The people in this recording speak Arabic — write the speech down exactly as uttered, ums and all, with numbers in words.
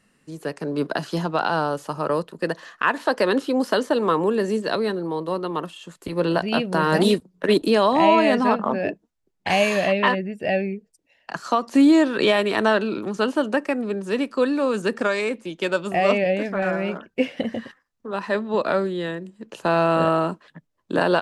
لذيذة، كان بيبقى فيها بقى سهرات وكده. عارفة كمان في مسلسل معمول لذيذ قوي عن الموضوع ده، معرفش شفتيه ولا لأ، ريفو بتاع صح. ريف ري... يا يا ايوه نهار شفته. أبيض. ايوه ايوه لذيذ قوي. خطير يعني. انا المسلسل ده كان بالنسبه لي كله ذكرياتي كده ايوه بالظبط. ايوه ف فاهمك. بحبه قوي يعني. ف لا لا